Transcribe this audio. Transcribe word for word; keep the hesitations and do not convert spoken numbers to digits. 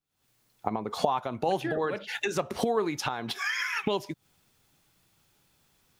I'm on the clock on both your, boards. This is a poorly timed multi.